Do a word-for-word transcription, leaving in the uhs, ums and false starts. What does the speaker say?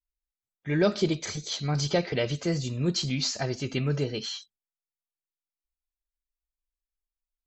Le loch électrique m'indiqua que la vitesse du Nautilus avait été modérée.